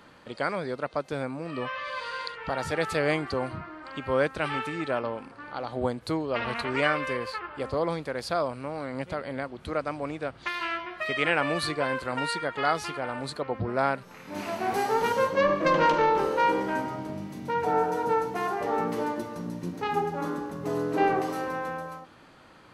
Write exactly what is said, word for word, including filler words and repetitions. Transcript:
americanos y de otras partes del mundo para hacer este evento y poder transmitir a, lo, a la juventud, a los estudiantes y a todos los interesados, ¿no? en, esta, en la cultura tan bonita que tiene la música, entre la música clásica, la música popular.